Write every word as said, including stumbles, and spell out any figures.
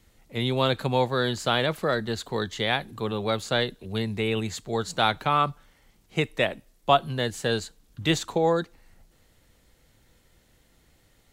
and you want to come over and sign up for our Discord chat, go to the website, win daily sports dot com. Hit that button that says Discord.